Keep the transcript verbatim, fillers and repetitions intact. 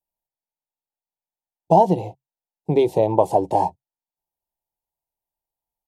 Padre, dice en voz alta.